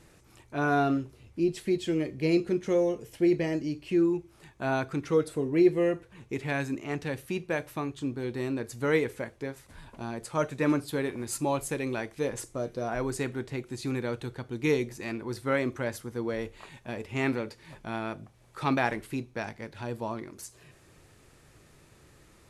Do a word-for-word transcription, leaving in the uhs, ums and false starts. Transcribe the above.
um, each featuring a gain control, three band E Q, uh, controls for reverb. It has an anti-feedback function built in that's very effective. Uh, it's hard to demonstrate it in a small setting like this, but uh, I was able to take this unit out to a couple of gigs and was very impressed with the way uh, it handled uh, combating feedback at high volumes.